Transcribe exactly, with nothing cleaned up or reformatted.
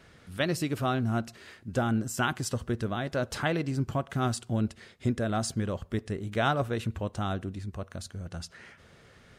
Wenn es dir gefallen hat, dann sag es doch bitte weiter, teile diesen Podcast und hinterlass mir doch bitte, egal auf welchem Portal du diesen Podcast gehört hast,